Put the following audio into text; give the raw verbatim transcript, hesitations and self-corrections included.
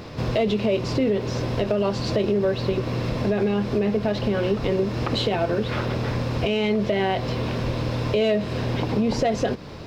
educate students at Valdosta State University about McIntosh County and the Shouters, and that if you say something